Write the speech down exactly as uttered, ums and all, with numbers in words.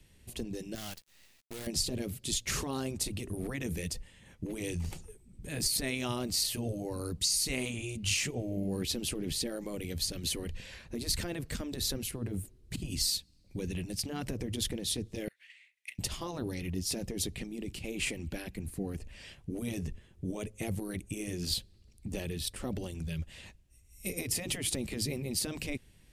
often than not, where instead of just trying to get rid of it with a seance or sage or some sort of ceremony of some sort, they just kind of come to some sort of peace with it. And it's not that they're just going to sit there and tolerate it. It's that there's a communication back and forth with whatever it is that is troubling them. It's interesting because in, in some cases,